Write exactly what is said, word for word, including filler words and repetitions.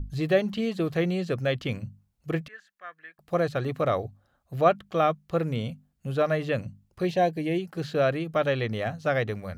जिदाइनथि जौथाइनि जोबनायथिं British public फरायसालिफोराव ward club फोरनि नुजानायजों फैसा गैयै गोसोआरि बादायलायनाया जागायदोंमोन।